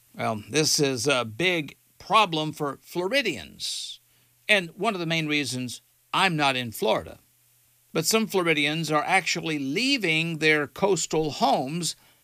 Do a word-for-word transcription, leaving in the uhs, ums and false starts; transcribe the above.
Well, this is a big problem for Floridians, and one of the main reasons I'm not in Florida. But some Floridians are actually leaving their coastal homes